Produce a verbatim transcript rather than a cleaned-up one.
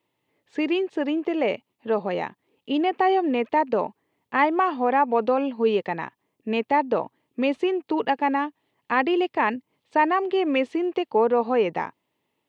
ᱥᱤᱨᱤᱧ ᱥᱤᱨᱤᱧ ᱛᱮᱞᱮ ᱨᱚᱦᱚᱭᱟ᱾ ᱤᱱᱟᱹ ᱛᱟᱭᱚᱢ ᱱᱮᱛᱟᱨ ᱫᱚ ᱟᱭᱢᱟ ᱦᱚᱨᱟ ᱵᱚᱫᱚᱞ ᱦᱩᱭ ᱟᱠᱟᱱᱟ᱾ ᱱᱮᱛᱟᱨ ᱫᱚ ᱢᱮᱥᱤᱱ ᱛᱩᱫ ᱟᱠᱟᱱᱟ, ᱟᱹᱰᱤ ᱞᱮᱠᱟᱱ ᱥᱟᱱᱟᱢ ᱜᱮ ᱢᱮᱥᱤᱱ ᱛᱮᱠᱚ ᱨᱚᱦᱚᱭ ᱮᱫᱟ᱾